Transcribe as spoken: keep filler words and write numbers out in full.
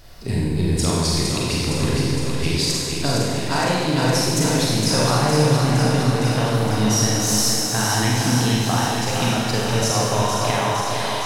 And, and it's always based on people and taste. Oh, I, you know, it's, it's interesting. So I was in California since uh, nineteen eighty-five. I came up to play softball at Cal.